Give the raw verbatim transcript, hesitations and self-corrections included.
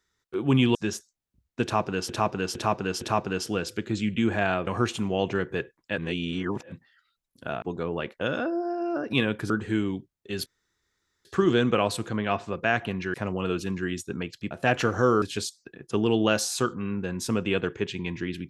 when you look at this, the top of this, the top of this, the top of this, the top of this list, because you do have, you know, Hurston Waldrop at, at the year, uh, we'll go like, uh, you know, because who is proven, but also coming off of a back injury, kind of one of those injuries that makes people, Thatcher Hurd, it's just, it's a little less certain than some of the other pitching injuries we